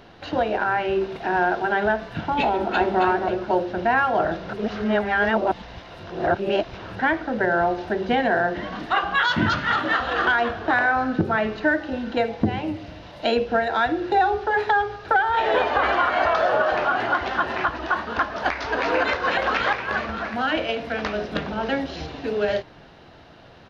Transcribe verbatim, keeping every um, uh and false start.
Actually, I, uh, when I left home, I brought a Colt of Valor. And then when I was Cracker Barrel for dinner, I found my turkey give thanks apron unfilled for half price. My apron was my mother's, who was